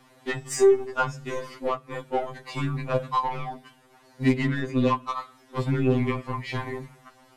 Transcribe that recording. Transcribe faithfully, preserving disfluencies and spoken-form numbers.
It seemed as if what the old king had called the Guinness lock was no longer functioning.